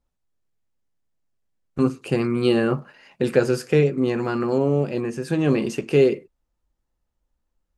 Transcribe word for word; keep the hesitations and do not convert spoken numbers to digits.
Uf, qué miedo. El caso es que mi hermano en ese sueño me dice que